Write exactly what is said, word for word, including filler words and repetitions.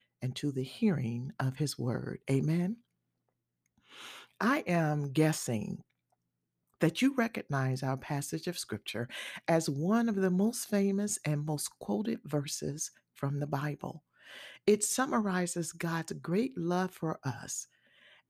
and to the hearing of his word. Amen. I am guessing that you recognize our passage of scripture as one of the most famous and most quoted verses from the Bible. It summarizes God's great love for us